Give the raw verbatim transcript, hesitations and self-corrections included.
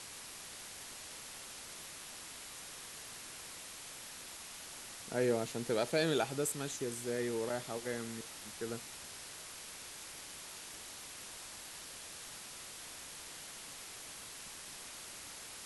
ايوه، عشان تبقى فاهم الاحداث ماشيه ازاي ورايحه وجايه منين كده.